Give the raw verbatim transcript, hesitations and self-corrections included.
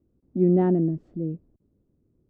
unanimously.